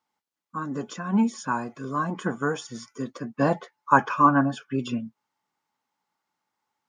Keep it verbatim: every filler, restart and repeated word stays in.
On the Chinese side, the line traverses the Tibet Autonomous Region.